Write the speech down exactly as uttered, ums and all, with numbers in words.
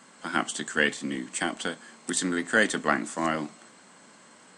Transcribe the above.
perhaps to create a new chapter, we simply create a blank file